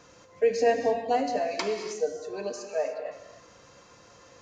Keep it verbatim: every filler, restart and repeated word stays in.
For example, Plato uses them to illustrate it.